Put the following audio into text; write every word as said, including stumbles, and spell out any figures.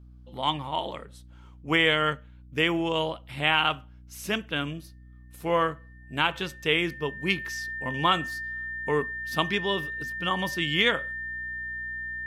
long haulers, where they will have symptoms for not just days, but weeks or months, or some people have, it's been almost a year.